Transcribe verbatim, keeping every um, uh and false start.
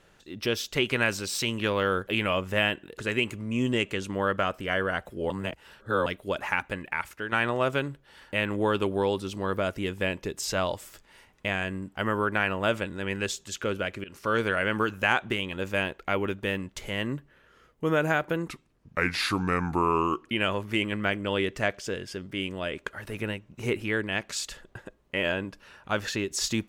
just taken as a singular, you know, event, because I think Munich is more about the Iraq war, and her, like, what happened after nine eleven, and War of the Worlds is more about the event itself. And I remember nine eleven, I mean, this just goes back even further. I remember that being an event. I would have been ten when that happened. I just remember, you know, being in Magnolia, Texas, and being like, are they going to hit here next? And obviously it's stupid